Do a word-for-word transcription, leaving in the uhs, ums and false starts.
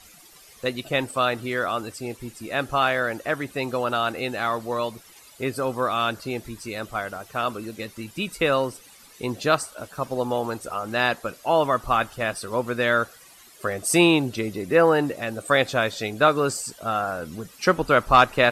that you can find here on the T M P T Empire, and everything going on in our world is over on T M P T empire dot com, but you'll get the details in just a couple of moments on that. But all of our podcasts are over there. Francine, J J Dillon, and the franchise Shane Douglas uh, with Triple Threat Podcast.